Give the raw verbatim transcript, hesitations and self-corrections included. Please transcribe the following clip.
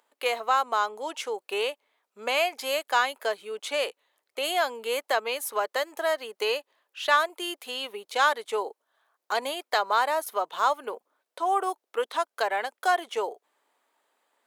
કહેવા માંગુ છું કે મેં જે કાંઈ કહ્યું છે તે અંગે તમે સ્વતંત્ર રીતે શાંતિથી વિચારજો અને તમારા સ્વભાવનું થોડુંક પૃથક્કરણ કરજો.